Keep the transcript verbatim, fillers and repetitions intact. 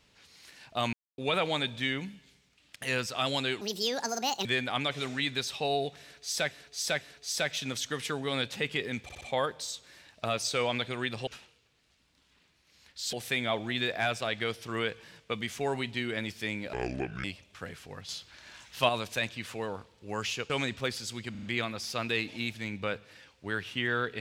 Um, what I want to do is I want to review a little bit. And then I'm not going to read this whole sec, sec, section of Scripture. We're going to take it in parts. Uh, so I'm not going to read the whole, whole thing. I'll read it as I go through it. But before we do anything, uh, let me pray for us. Father, thank you for worship. So many places we could be on a Sunday evening, but we're here in